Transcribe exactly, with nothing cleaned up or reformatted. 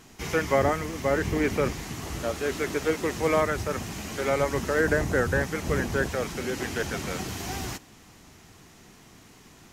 बारिश बारिश हुई सर, आप देख सकते हैं बिल्कुल फुल आ रहा है सर। फिलहाल हम लोग खड़े डैम पे, डैम बिल्कुल इंटैक्ट और स्टिल भी इंटैक्ट है सर।